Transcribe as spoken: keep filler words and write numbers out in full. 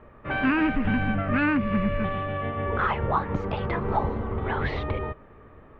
I once ate a whole roasted